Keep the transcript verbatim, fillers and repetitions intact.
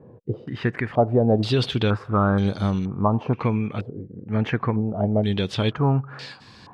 Ich, ich hätte gefragt, wie analysierst du das? Weil ähm, manche kommen, also manche kommen einmal in der Zeitung